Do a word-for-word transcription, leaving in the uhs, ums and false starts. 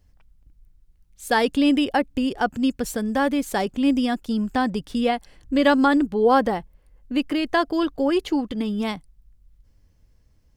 साइकलें दी हट्टी अपनी पसंदा दे साइकलें दियां कीमतां दिक्खियै मेरा मन बौहा दा ऐ। विक्रेता कोल कोई छूट नेईं ऐ।